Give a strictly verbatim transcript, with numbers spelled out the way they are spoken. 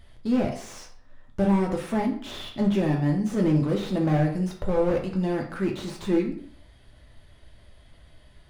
Yes, but are the French and Germans and English and Americans poor, ignorant creatures too?